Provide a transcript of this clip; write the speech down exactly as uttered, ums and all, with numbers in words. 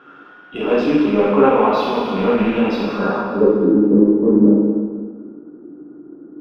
Il résulte de la collaboration entre John et William Safire.